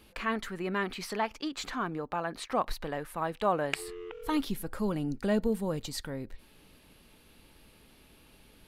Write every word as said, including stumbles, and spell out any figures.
Count with the amount you select each time your balance drops below five dollars. Thank you for calling Global Voyages Group.